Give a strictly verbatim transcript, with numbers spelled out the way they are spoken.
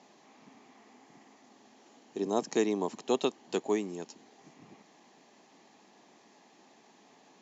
ренат каримов кто то такой нет